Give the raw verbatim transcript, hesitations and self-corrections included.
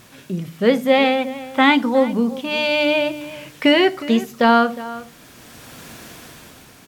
Il faisait un gros bouquet que Christophe